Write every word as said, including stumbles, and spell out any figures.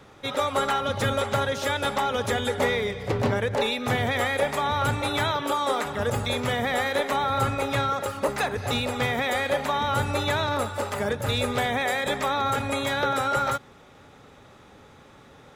को मना लो चलो दर्शन पालो चल के, करती मेहरबानियां माँ करती मेहरबानियां, करती मेहरबानियां करती मेहरबानियां।